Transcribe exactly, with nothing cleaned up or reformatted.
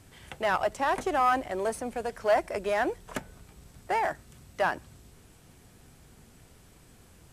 Now attach it on and listen for the click again. There, done.